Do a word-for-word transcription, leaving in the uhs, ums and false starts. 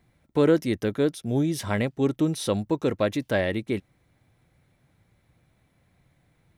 परत येतकच मुईझ हाणें परतून संप करपाची तयारी केली.